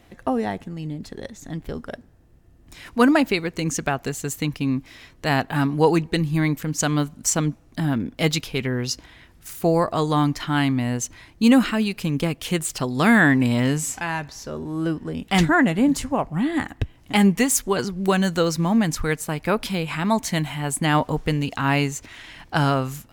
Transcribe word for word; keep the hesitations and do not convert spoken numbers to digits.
like, oh yeah, I can lean into this and feel good. One of my favorite things about this is thinking that um, what we've been hearing from some of some um, educators for a long time is, you know, how you can get kids to learn is absolutely and turn it into a rap. And this was one of those moments where it's like, okay, Hamilton has now opened the eyes of